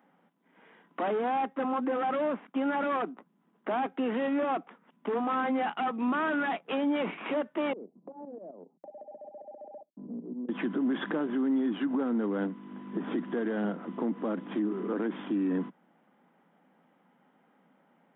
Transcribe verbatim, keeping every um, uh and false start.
Поэтому белорусский народ так и живет в тумане обмана и нищеты. Значит, высказывание Зюганова, секретаря Компартии России.